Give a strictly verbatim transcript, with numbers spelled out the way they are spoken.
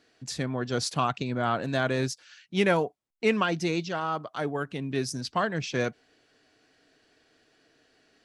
Tim were just talking about. And that is, you know, in my day job, I work in business partnership.